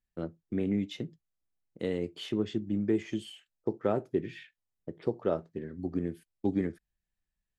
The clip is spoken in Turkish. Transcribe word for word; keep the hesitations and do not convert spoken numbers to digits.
menü için. Eee, kişi başı bin beş yüz çok rahat verir. Ya, çok rahat verir bugünün bugünün